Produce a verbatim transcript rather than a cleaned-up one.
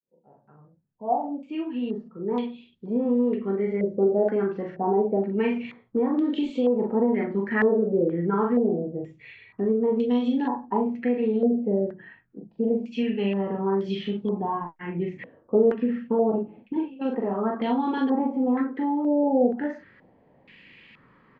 corre-se o risco, né, de ir, quando existe tanto tempo, você ficar mais tempo, mas mesmo que seja, por exemplo, o caso deles, nove meses, mas imagina a experiência que eles tiveram, as dificuldades, como é que foi, né, e outra, ou até um amadurecimento pessoal,